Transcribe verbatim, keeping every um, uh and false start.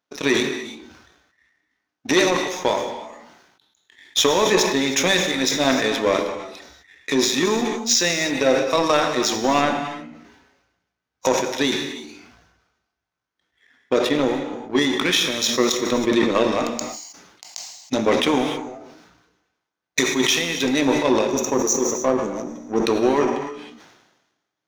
three, they are kuffar. So obviously, Trinity in Islam is what? Is you saying that Allah is one of three. But you know, we Christians, first, we don't believe in Allah. Number two, if we change the name of Allah just for the sake of argument with the word